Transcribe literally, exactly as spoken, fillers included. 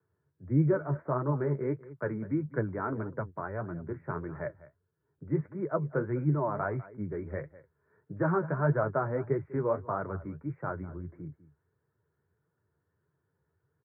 دیگر افسانوں میں ایک قریبی کلیان منٹپ پایا مندر شامل ہے جس کی اب تزئین و آرائش کی گئی ہے، جہاں کہا جاتا ہے کہ شیو اور پاروتی کی شادی ہوئی تھی۔